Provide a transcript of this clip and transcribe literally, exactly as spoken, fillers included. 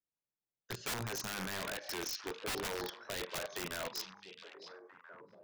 The film has no male actors, with all roles played by females.